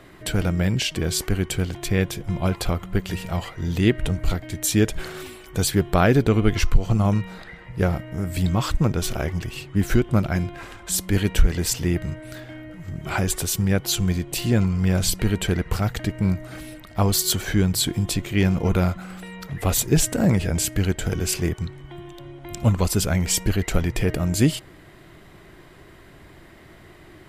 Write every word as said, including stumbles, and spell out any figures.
spiritueller Mensch, der Spiritualität im Alltag wirklich auch lebt und praktiziert, dass wir beide darüber gesprochen haben, ja, wie macht man das eigentlich? Wie führt man ein spirituelles Leben? Heißt das mehr zu meditieren, mehr spirituelle Praktiken auszuführen, zu integrieren, oder was ist eigentlich ein spirituelles Leben? Und was ist eigentlich Spiritualität an sich?